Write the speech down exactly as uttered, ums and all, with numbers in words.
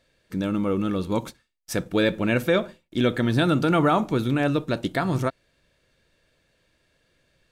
secundario número uno de los Bucks, se puede poner feo. Y lo que mencionas de Antonio Brown, pues de una vez lo platicamos,